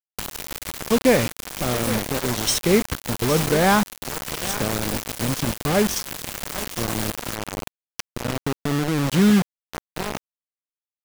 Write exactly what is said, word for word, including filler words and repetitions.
Okay, um, that was Escape, a Bloodbath, starring Vincent Price, from June